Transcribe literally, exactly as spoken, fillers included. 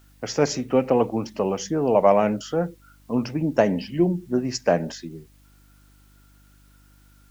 Està situat a la constel·lació de la Balança, a uns vint anys llum de distància.